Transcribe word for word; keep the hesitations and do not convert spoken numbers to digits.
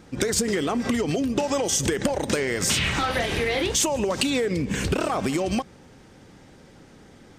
En el amplio mundo de los deportes. All right, you ready? Solo aquí en Radio